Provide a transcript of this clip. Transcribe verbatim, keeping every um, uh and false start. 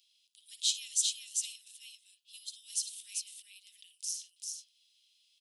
When she asked him for a favor, he was always afraid of evidence.